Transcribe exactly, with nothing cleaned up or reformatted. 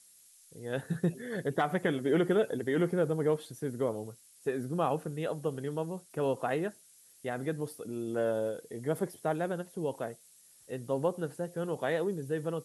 هي- انت على فكره اللي بيقولوا كده اللي بيقولوا كده ده ما جاوبش سي اس جو عموما. سي اس جو معروف ان هي افضل مليون مره كواقعيه. يعني بجد بص ال- الجرافيكس بتاع اللعبه نفسه واقعي. الضربات نفسها كمان واقعيه قوي، مش زي فالورانت